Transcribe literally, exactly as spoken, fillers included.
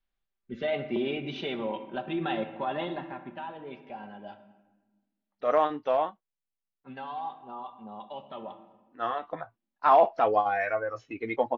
Mi senti? Dicevo, la prima è qual è la capitale del Canada? Toronto? No, no, no, Ottawa. No? Come? Ah, Ottawa era, vero? Sì, che mi confondo